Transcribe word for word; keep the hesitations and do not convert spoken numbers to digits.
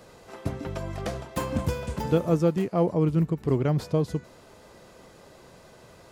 د ازادي او اوریدونکو پروګرام ستاسو